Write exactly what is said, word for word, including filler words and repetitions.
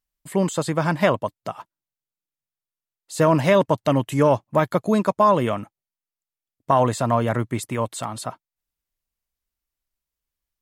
flunssasi vähän helpottaa. Se on helpottanut jo, vaikka kuinka paljon, Pauli sanoi ja rypisti otsaansa.